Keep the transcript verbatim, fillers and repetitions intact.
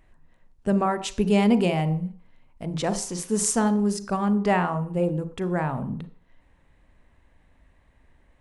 The march began again, and just as the sun was gone down, they looked around.